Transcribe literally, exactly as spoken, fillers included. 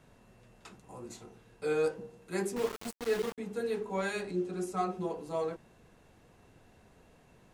Odlično. E, recimo, jedno pitanje koje je interesantno za one